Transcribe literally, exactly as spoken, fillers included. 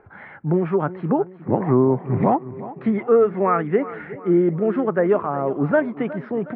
Bonjour à Thibaut. Bonjour. Qui eux vont arriver. Et bonjour d'ailleurs à, aux invités qui sont